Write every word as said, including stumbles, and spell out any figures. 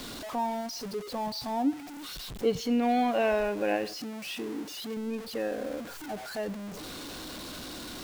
quand c'est de temps ensemble. Et sinon, euh, voilà, sinon je suis, je suis unique euh, après. Donc...